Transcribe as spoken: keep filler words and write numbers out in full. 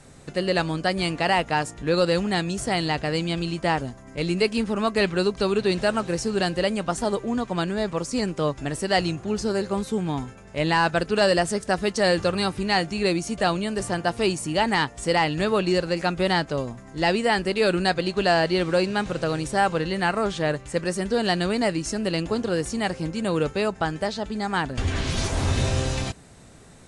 Hotel de la Montaña en Caracas, luego de una misa en la Academia Militar. El INDEC informó que el Producto Bruto Interno creció durante el año pasado uno coma nueve por ciento, merced al impulso del consumo. En la apertura de la sexta fecha del torneo final, Tigre visita a Unión de Santa Fe y si gana, será el nuevo líder del campeonato. La vida anterior, una película de Ariel Broidman protagonizada por Elena Roger, se presentó en la novena edición del Encuentro de Cine Argentino Europeo Pantalla Pinamar.